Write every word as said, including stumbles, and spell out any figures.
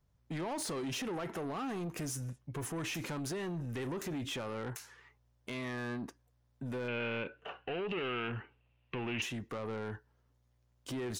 You also, you should have liked the line, because before she comes in, they look at each other, and the older Belushi brother gives